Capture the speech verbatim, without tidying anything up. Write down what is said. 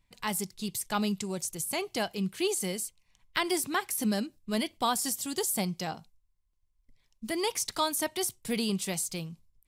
as it keeps coming towards the center increases and is maximum when it passes through the center. The next concept is pretty interesting.